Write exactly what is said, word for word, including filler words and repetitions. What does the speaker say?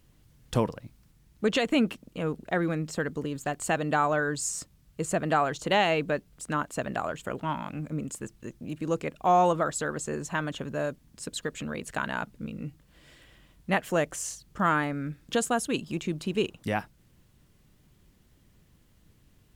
Totally. Which I think, you know, everyone sort of believes that seven dollars is seven dollars today, but it's not seven dollars for long. I mean, it's this, if you look at all of our services, how much of the subscription rate's gone up? I mean, Netflix, Prime, just last week, YouTube T V. Yeah.